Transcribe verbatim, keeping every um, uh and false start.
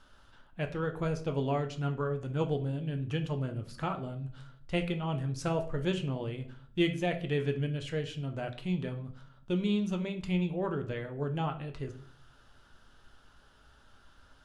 At the request of a large number of the noblemen and gentlemen of Scotland, taken on himself provisionally the executive administration of that kingdom, the means of maintaining order there were not at his